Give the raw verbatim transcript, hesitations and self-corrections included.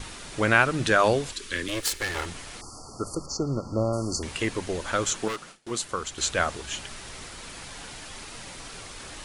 When Adam delved and Eve span, the fiction that man is incapable of housework was first established.